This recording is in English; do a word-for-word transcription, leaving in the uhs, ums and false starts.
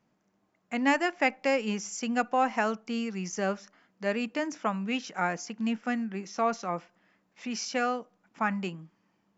another factor is Singapore healthy reserves the returns from which are significant source of fiscal funding